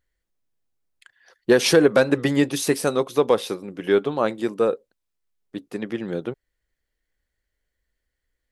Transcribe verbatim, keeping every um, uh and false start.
Ya şöyle, ben de bin yedi yüz seksen dokuzda başladığını biliyordum. Hangi yılda bittiğini bilmiyordum.